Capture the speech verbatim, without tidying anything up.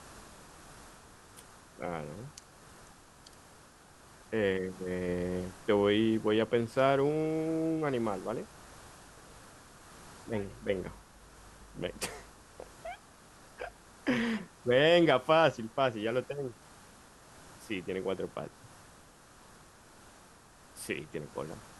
Claro. Eh, eh, te voy, voy a pensar un animal, ¿vale? Ven, venga. Ven. Venga, fácil, fácil, ya lo tengo. Sí, tiene cuatro patas. Sí, tiene cola.